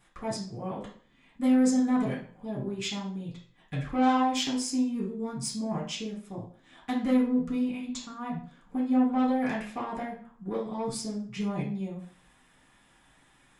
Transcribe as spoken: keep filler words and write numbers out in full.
present world, there is another where we shall meet, and where I shall see you once more cheerful, and there will be a time when your mother and father will also join you.